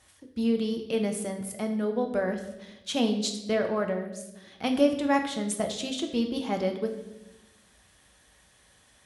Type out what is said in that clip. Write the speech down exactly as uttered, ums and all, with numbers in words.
Beauty, innocence, and noble birth changed their orders, and gave directions that she should be beheaded with